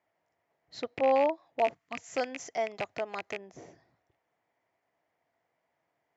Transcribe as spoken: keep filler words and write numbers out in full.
Super Watsons and Doctor Martens